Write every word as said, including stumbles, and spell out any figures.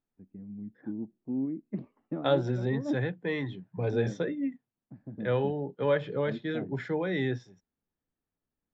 Isso aqui é muito ruim. Às vezes a gente se arrepende, mas é isso aí. É o, eu acho, eu acho que o show é esse.